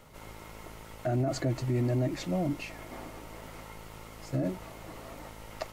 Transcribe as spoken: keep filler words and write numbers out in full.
and that's going to be in the next launch. So